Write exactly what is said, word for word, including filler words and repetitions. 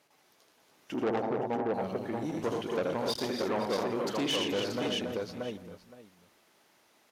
Tous les rencontres recueillis portent à penser de l'empereur d'Autriche et d'Asnaïm.